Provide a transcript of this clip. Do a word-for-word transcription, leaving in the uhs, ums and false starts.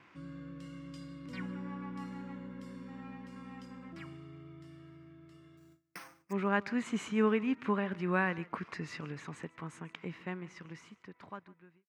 Bonjour à tous, ici Aurélie pour R D I W A à l'écoute sur le cent sept point cinq F M et sur le site w w w.